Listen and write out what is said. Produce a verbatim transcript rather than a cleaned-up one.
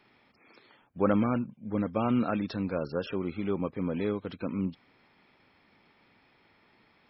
Bwana Ban alitangaza shauri hilo mapema leo katika mji